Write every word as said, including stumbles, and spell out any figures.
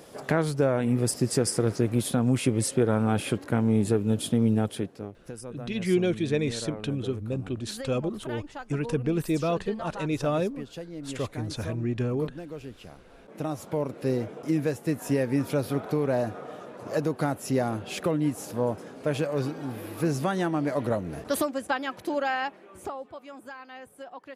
Każda inwestycja strategiczna musi być wspierana środkami zewnętrznymi, inaczej to te zadania. Did you notice any symptoms of mental disturbance or irritability about him at any time? Struck in Sir Henry Durwood. Transporty, inwestycje w infrastrukturę, edukacja, szkolnictwo. Także wyzwania mamy ogromne. To są wyzwania, które są powiązane z okresem